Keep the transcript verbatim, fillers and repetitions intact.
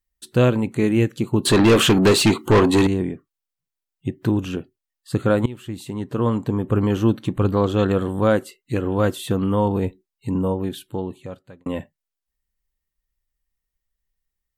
кустарника и редких уцелевших до сих пор деревьев. И тут же сохранившиеся нетронутыми промежутки продолжали рвать и рвать все новые и новые всполохи арт-огня.